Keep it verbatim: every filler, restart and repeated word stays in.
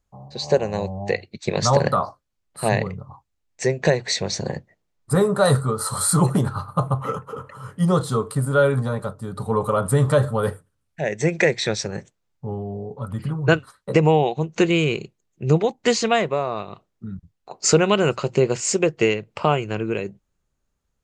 そしたら治っていきましたね。治った。すはい。ごいな。全回復しましたね。全回復、そう、すごいな。命を削られるんじゃないかっていうところから全回復まで。はい、全回復しましたね。おー、あ、できるもんな。なん、でえ、も、本当に、登ってしまえば、うん。それまでの過程がすべてパーになるぐらい